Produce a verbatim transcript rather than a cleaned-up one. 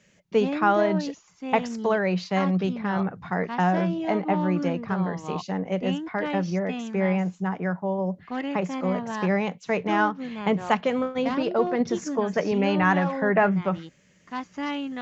the college exploration become a part of an everyday conversation. It is part of your experience, not your whole high school experience right now. And secondly, be open to schools that you may not have heard of before.